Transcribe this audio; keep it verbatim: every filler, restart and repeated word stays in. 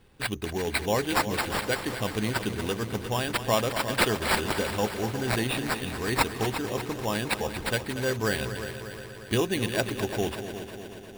with the world's largest, most respected companies to deliver compliance products and services that help organizations embrace a culture of compliance while protecting their brand. Building an ethical culture.